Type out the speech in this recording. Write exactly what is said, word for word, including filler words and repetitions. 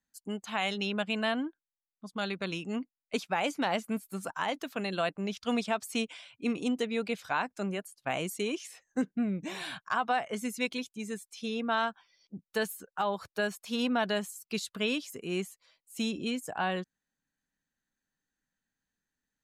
Teilnehmerinnen, muss mal überlegen. Ich weiß meistens das Alter von den Leuten nicht drum. Ich habe sie im Interview gefragt und jetzt weiß ich's. Aber es ist wirklich dieses Thema, das auch das Thema des Gesprächs ist. Sie ist als